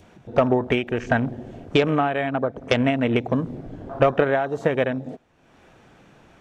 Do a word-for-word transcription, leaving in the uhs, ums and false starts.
തമ്പൂട്ടി Krishnan, M Narayana Bhat, N A Nellikunnu, doctor Rajasekharan,